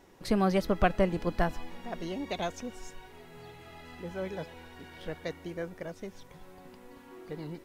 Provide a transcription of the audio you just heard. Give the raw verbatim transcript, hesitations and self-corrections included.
próximos días por parte del diputado. Está bien, gracias. Les doy las repetidas gracias que, que